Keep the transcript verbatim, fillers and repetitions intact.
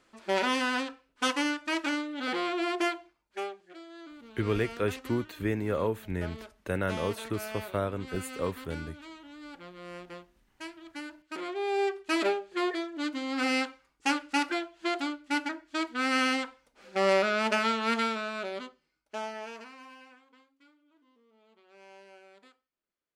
Überlegt euch gut, wen ihr aufnehmt, denn ein Ausschlussverfahren ist aufwendig.